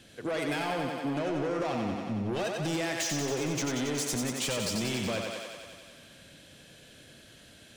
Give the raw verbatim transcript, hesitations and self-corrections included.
Right now, no word on what the actual injury is to Nick Chubb's knee, but